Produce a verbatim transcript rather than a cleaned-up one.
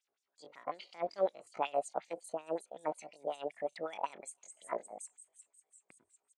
Die Veranstaltung ist Teil des offiziellen immateriellen Kulturerbes des Landes.